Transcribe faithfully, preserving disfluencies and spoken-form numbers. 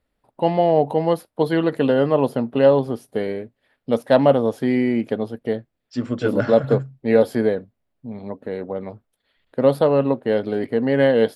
¿Cómo, cómo es posible que le den a los empleados este las cámaras así y que no sé qué Sí de funciona. sus laptops? Y yo así de, "Mm, ok, bueno. Quiero saber lo que es". Le dije, mire,